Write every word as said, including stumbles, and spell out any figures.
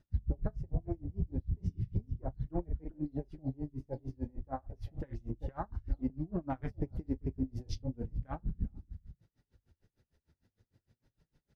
Donc là, c'est vraiment une ligne spécifique. Donc les préconisations viennent des services de l'État suite à l'I-N-E-T-I-A. Et nous, on a respecté les préconisations de l'État.